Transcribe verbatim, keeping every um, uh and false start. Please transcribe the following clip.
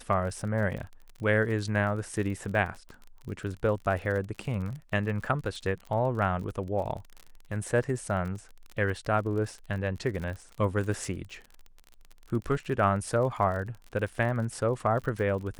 as far as Samaria, where is now the city Sebast, which was built by Herod the king, and encompassed it all round with a wall, and set his sons, Aristobulus and Antigonus, over the siege, who pushed it on so hard that a famine so far prevailed within